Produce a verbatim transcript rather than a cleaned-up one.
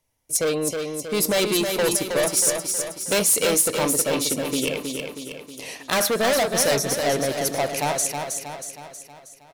who's maybe forty plus, this is the conversation for you. As with all episodes of the Playmakers podcast,